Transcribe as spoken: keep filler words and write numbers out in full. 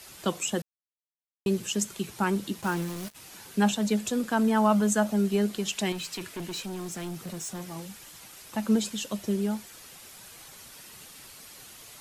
To przedmień wszystkich pań i pani. Nasza dziewczynka miałaby zatem wielkie szczęście, gdyby się nią zainteresował. Tak myślisz, Otylio?